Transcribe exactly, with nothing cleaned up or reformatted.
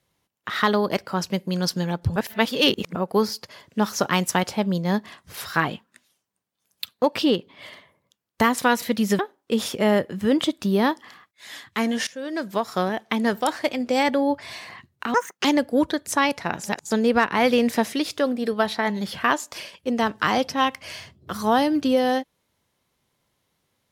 hallo at cosmic dash mirror punkt com, weil ich eh im August noch so ein, zwei Termine frei. Okay, das war's für diese Woche. Ich äh, wünsche dir eine schöne Woche, eine Woche, in der du auch eine gute Zeit hast. Also neben all den Verpflichtungen, die du wahrscheinlich hast in deinem Alltag, räum dir